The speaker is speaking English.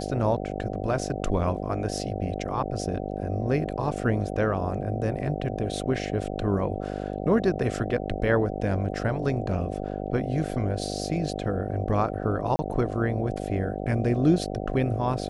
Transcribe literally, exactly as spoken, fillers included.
fixed an altar to the Blessed Twelve on the sea beach opposite, and laid offerings thereon, and then entered their swiss shift to row. Nor did they forget to bear with them a trembling dove, but Euphemus seized her and brought her all quivering with fear, and they loosed the twin hawsers